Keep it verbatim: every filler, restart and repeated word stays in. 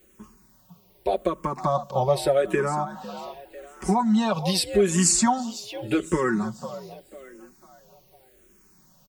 Pop, pop, pop, pop. On va s'arrêter là. Première disposition de Paul.